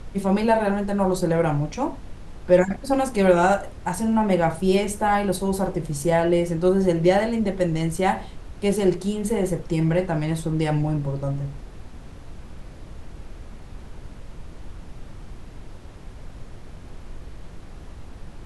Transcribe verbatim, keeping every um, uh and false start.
Mi familia realmente no lo celebra mucho, pero hay personas que, ¿verdad?, hacen una mega fiesta y los fuegos artificiales. Entonces, el Día de la Independencia, que es el quince de septiembre, también es un día muy importante.